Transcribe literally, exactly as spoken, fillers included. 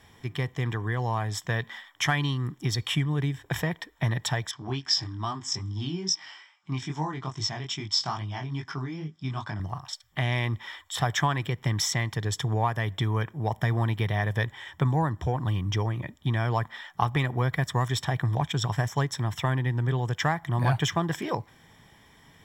to get them to realise that training is a cumulative effect and it takes weeks and months and years. And if you've already got this attitude starting out in your career, you're not going to last. And so trying to get them centred as to why they do it, what they want to get out of it, but more importantly, enjoying it. You know, like I've been at workouts where I've just taken watches off athletes and I've thrown it in the middle of the track and I'm yeah. like, just run to feel.